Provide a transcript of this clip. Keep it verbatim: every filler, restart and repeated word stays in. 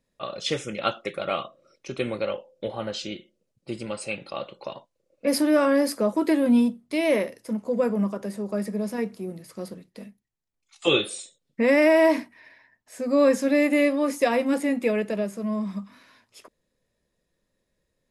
あシェフに会ってから、ちょっと今からお話できませんかとか。え、それはあれですか？ホテルに行って、その購買部の方紹介してくださいって言うんですか、それって？そうです。ええ、すごい。それでもし会いませんって言われたら、その、